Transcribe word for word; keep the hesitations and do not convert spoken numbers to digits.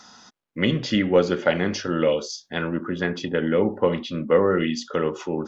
Minty was a financial loss and represented a low point in Bowery's colorful